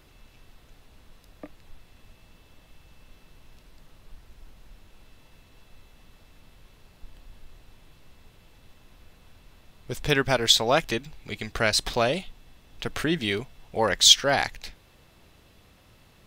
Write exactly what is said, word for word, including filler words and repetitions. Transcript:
With Pitter Patter selected, we can press play to preview or extract.